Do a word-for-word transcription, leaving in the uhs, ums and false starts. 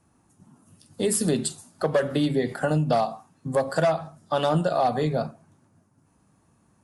ਇਸ ਵਿੱਚ ਕਬੱਡੀ ਵੇਖਣ ਦਾ ਵੱਖਰਾ ਆਨੰਦ ਆਵੇਗਾ